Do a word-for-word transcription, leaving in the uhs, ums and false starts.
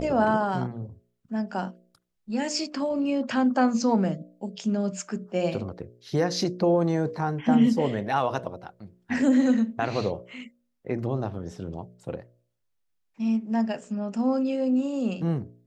では、うん。なんか、冷やし豆乳担々そうめんを昨日作っちょっとて、待って。冷やし豆乳担々そうめんね。あ、わかったわかった。うん。はい。なるほど。え、どんな風にするのそれ？え、なんかその豆乳に、うん。